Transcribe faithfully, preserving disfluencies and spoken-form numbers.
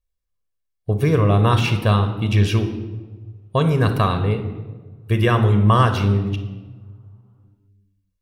ovvero la nascita di Gesù. Ogni Natale vediamo immagini di